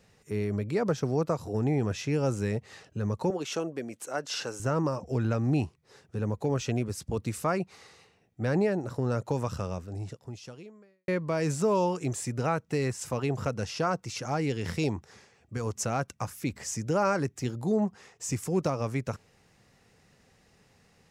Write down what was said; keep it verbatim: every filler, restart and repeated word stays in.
מגיע בשבועות האחרונים עם השיר הזה למקום ראשון במצעד שזם העולמי, ולמקום השני בספוטיפיי. מעניין, אנחנו נעקוב אחריו. אנחנו נשארים באזור עם סדרת ספרים חדשה, תשעה ירחים, בהוצאת אפיק, סדרה לתרגום ספרות ערבית.